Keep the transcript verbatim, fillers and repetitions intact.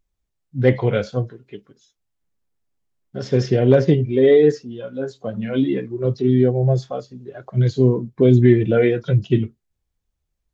de corazón, porque pues, no sé, si hablas inglés, si hablas español y algún otro idioma más fácil, ya con eso puedes vivir la vida tranquilo.